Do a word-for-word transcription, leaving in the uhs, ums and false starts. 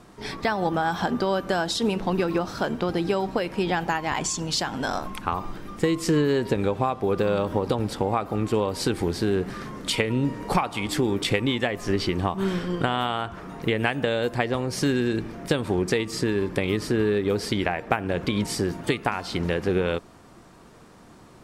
让我们很多的市民朋友有很多的优惠可以让大家来欣赏呢？好，这一次整个花博的活动筹划工作市府是全跨局处全力在执行哈。嗯嗯。那也难得台中市政府这一次等于是有史以来办的第一次最大型的这个